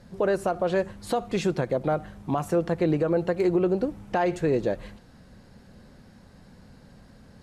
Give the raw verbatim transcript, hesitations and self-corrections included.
পরে চারপাশে soft tissue থাকে, আপনার মাসেল থাকে, লিগামেন্ট থাকে, এগুলো কিন্তু টাইট হয়ে যায়।